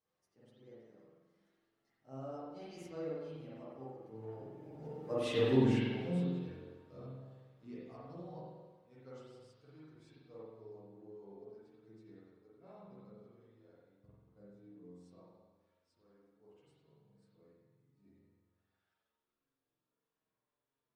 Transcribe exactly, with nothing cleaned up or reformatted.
с тем, что я делаю. А, у меня есть свое мнение по поводу вообще будущего музыки, да? И оно, мне кажется, скрыто всегда было в вот этих идеях бэкграунда, которые я и пропагандирую сам своим творчеством и своими идеями.